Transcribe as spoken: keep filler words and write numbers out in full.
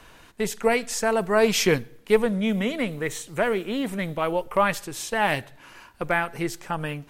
This great celebration, given new meaning this very evening by what Christ has said about his coming